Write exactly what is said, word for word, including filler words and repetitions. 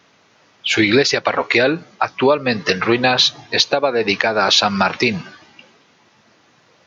Su iglesia parroquial, actualmente en ruinas, estaba dedicada a San Martín.